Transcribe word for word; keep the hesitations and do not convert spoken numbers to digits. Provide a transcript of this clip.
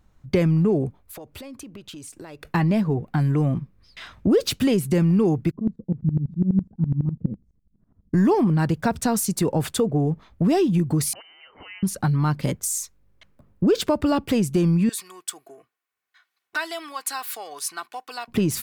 dem know for plenty beaches like Anejo and Lome. Which place dem know because of museums and markets? Lome na the capital city of Togo where you go see museums and markets. Which popular place dem use know Togo? Palem Waterfalls na popular place